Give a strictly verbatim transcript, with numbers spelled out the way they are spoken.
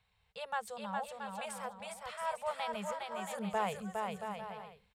एमाजनाव बेसाद बेसाद बनायनायजों गोजोनबाय।